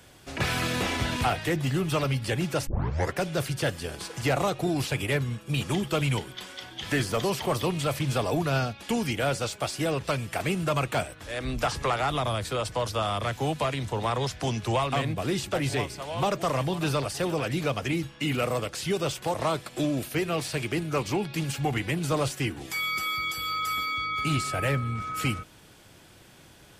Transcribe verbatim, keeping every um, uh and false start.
Aquest dilluns a la mitjanit al mercat de fitxatges i a RAC u seguirem minut a minut. Des de dos quarts d'onze fins a la una, tu diràs especial tancament de mercat. Hem desplegat la redacció d'esports de RAC u per informar-vos puntualment... Amb Aleix Pariser, Marta Ramon des de la seu de la Lliga a Madrid i la redacció d'Esport RAC u fent el seguiment dels últims moviments de l'estiu. I serem fins.